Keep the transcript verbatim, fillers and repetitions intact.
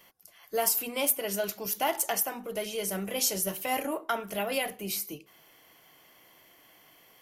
Les finestres dels costats estan protegides amb reixes de ferro amb treball artístic.